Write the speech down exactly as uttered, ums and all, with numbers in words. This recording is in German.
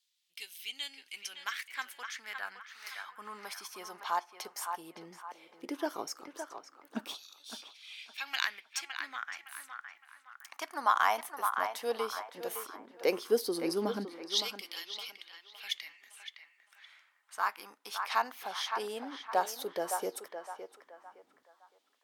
gewinnen, in so einen Machtkampf rutschen wir dann. Und nun möchte ich dir so ein paar Tipps geben, wie du da rauskommst. Okay. okay. Fangen wir an mit Tipp Nummer eins. Tipp Nummer eins ist natürlich, und das denke ich, wirst du sowieso machen, schenke deinem Kind Verständnis. Sag ihm, ich kann verstehen, dass du das jetzt